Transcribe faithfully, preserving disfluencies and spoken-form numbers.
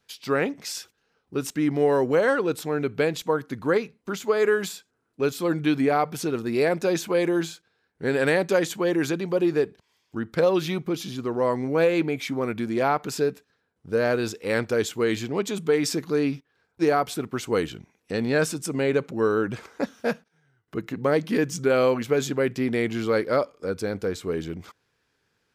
strengths. Let's be more aware. Let's learn to benchmark the great persuaders. Let's learn to do the opposite of the anti-suaders. And an anti-suader is anybody that repels you, pushes you the wrong way, makes you want to do the opposite. That is anti-suasion, which is basically the opposite of persuasion. And yes, it's a made-up word. But my kids know, especially my teenagers, like, oh, that's anti-suasion.